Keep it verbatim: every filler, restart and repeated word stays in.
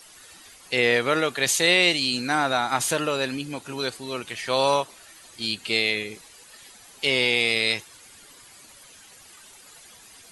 eh, verlo crecer y nada, hacerlo del mismo club de fútbol que yo y que... Eh,